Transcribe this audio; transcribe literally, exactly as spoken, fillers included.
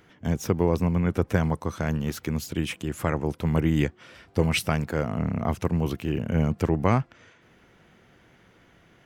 Це була знаменита тема кохання із кінострічки «Farewell to Maria». Томаш Станька, автор музики «Труба».